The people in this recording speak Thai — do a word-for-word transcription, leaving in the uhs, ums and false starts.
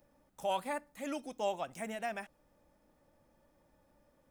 ขอแค่ให้ลูกกูโตก่อนแค่นี้ได้ไหม